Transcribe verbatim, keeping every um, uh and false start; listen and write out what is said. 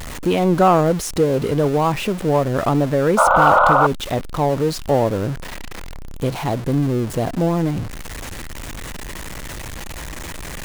The Angareb stood in a wash of water on the very spot to which, at Calder's order, it had been moved that morning.